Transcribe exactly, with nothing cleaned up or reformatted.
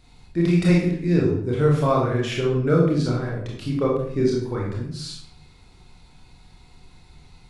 Did he take it ill that her father had shown no desire to keep up his acquaintance?